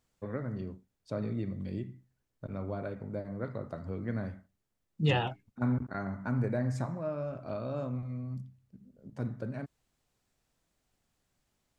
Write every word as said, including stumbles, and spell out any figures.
rất là nhiều so với những gì mình nghĩ, nên là qua đây cũng đang rất là tận hưởng cái này. Thì Dạ. anh à, anh thì đang sống ở ở um, tỉnh tỉnh An